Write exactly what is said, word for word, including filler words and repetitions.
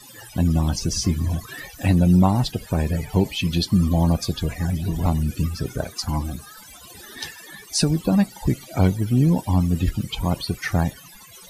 a nicer signal. And the master fader helps you just monitor to how you're running things at that time. So we've done a quick overview on the different types of track